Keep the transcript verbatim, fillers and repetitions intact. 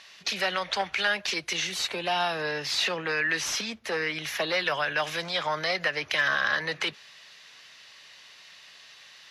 Équivalent temps plein qui était jusque-là euh, sur le, le site, euh, il fallait leur, leur venir en aide avec un, un E T P.